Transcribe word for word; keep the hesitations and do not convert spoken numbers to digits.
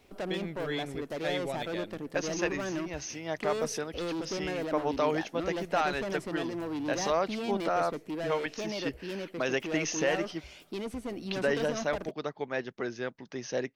também por la Secretaría de Desarrollo Territorial Essa sériezinha, assim, acaba sendo que, tipo assim, pra voltar ao ritmo até que dá, né? Tranquilo. É só, tipo, tá realmente assistir. Mas é que tem série que, que daí já sai um pouco da comédia, por exemplo. Tem série